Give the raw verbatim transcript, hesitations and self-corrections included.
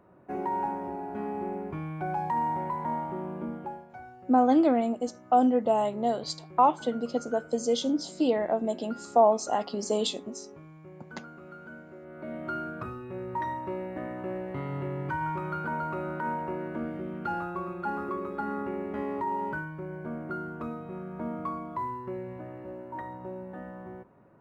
Malingering is underdiagnosed, often because of the physician's fear of making false accusations.